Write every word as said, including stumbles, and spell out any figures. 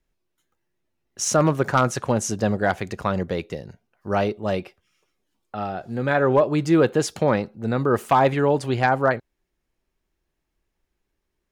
some of the consequences of demographic decline are baked in, right? Like, uh, no matter what we do at this point, the number of five-year-olds we have right